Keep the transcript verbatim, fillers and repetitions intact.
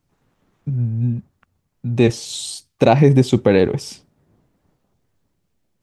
Mm, De s- trajes de superhéroes.